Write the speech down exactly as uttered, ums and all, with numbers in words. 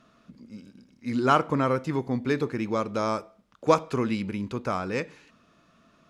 l'arco narrativo completo che riguarda quattro libri in totale,